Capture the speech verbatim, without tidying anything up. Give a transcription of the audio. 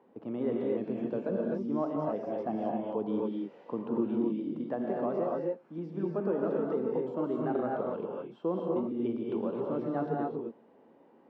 perché mi hai detto che mi è piaciuto tantissimo e sai come sai ne ho un po' di controllo di, di tante cose. Gli sviluppatori del nostro tempo sono dei narratori, sono degli editori, sono segnato